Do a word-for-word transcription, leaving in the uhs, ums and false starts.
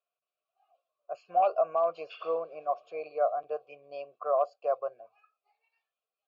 A small amount is grown in Australia under the name Gros Cabernet.